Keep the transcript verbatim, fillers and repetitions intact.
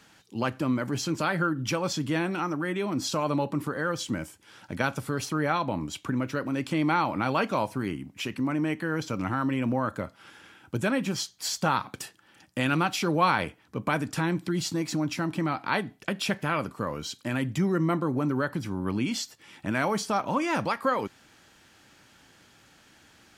Liked them ever since I heard Jealous Again on the radio and saw them open for Aerosmith. I got the first three albums pretty much right when they came out, and I like all three, Shakin' Moneymaker, Southern Harmony, and Amorica. But then I just stopped, and I'm not sure why, but by the time Three Snakes and One Charm came out, I I checked out of the Crowes, and I do remember when the records were released, and I always thought, oh yeah, Black Crowes.